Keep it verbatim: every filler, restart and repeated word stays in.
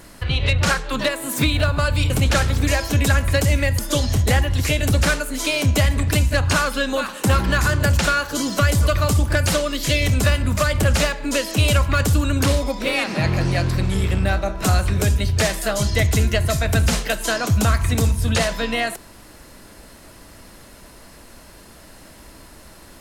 Den Takt und es ist wieder mal wie, ist nicht deutlich wie Rap, so die Lines sind immens dumm. Lern endlich reden, so kann das nicht gehen, denn du klingst der Puzzlemund nach einer anderen Sprache. Du weißt doch auch, du kannst so nicht reden, wenn du weiter rappen willst, geh doch mal zu nem Logopäden. Er kann ja trainieren, aber Puzzle wird nicht besser und der klingt, als ob er versucht grad sein auf Maximum zu leveln. Er ist